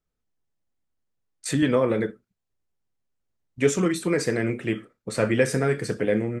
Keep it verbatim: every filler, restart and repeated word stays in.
Sí, no, la neta. Yo solo he visto una escena en un clip. O sea, vi la escena de que se pelea en un